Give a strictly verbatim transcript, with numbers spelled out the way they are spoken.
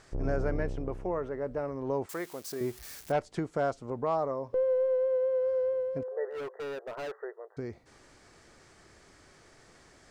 And as I mentioned before, as I got down in the low frequency, that's too fast a vibrato. And maybe okay at the high frequency.